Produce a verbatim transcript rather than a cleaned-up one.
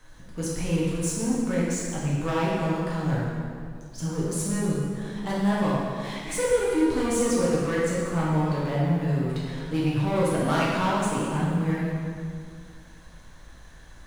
was paved with smooth bricks of a bright yellow color, so it was smooth and level, except in a few places where the bricks had crumbled or been removed, leaving holes that might cause the unaware